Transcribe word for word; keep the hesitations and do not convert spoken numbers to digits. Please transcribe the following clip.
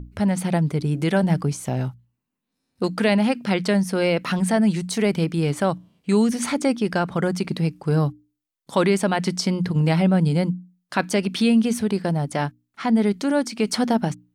하는 사람들이 늘어나고 있어요. 우크라이나 핵 발전소의 방사능 유출에 대비해서 요오드 사재기가 벌어지기도 했고요. 거리에서 마주친 동네 할머니는 갑자기 비행기 소리가 나자 하늘을 뚫어지게 쳐다봤어요.